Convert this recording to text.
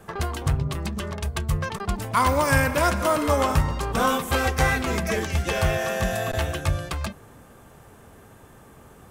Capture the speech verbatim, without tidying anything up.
àwọn ẹ̀dá kan ló wà ló ń fẹ́ ká ní kejì jẹ́.